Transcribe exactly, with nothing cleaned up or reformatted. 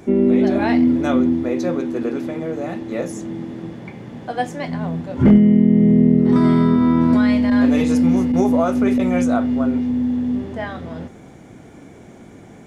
Major. Is that right? No, major with the little finger there. Yes. Oh, that's me. Oh, good. And then minor. And then you just move move all three fingers up. One. Down one.